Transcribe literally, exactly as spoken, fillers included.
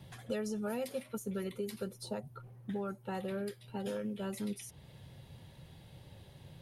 There's a variety of possibilities, but the checkboard pattern, pattern doesn't